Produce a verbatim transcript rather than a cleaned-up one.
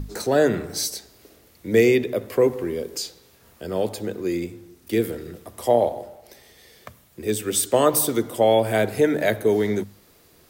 cleansed, made appropriate, and ultimately given a call. And his response to the call had him echoing the